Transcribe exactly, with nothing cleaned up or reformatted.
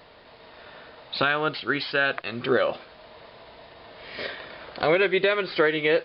Silence, reset, and drill. I'm going to be demonstrating it